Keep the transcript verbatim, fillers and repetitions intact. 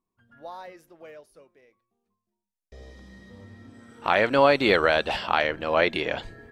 Why is the whale so big? I have no idea, Red. I have no idea.